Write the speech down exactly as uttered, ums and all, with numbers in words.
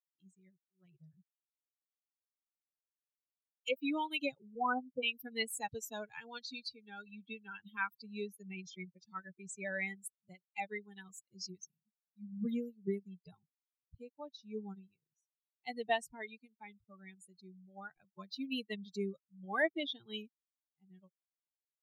easier for later. If you only get one thing from this episode, I want you to know you do not have to use the mainstream photography C R Ns that everyone else is using. You really, really don't. Pick what you want to use. And the best part, you can find programs that do more of what you need them to do more efficiently, and it'll